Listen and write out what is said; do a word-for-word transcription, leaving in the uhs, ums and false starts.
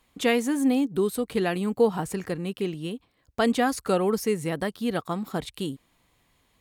چائزز نے دو سو کھلاڑیوں کو حاصل کرنے کے لیے پنچاس کروڑ سے زیادہ کی رقم خرچ کی۔